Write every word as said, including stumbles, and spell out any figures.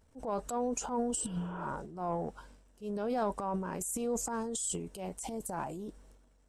經過東涌行路，見到有個賣燒番薯嘅車仔